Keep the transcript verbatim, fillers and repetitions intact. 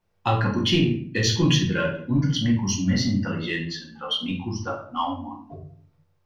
El caputxí és considerat un dels micos més intel·ligents entre els micos del Nou Món.